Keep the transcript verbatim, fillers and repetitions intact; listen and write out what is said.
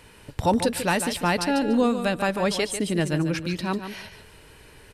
Promptet fleißig weiter, nur weil wir euch jetzt nicht in der Sendung gespielt haben.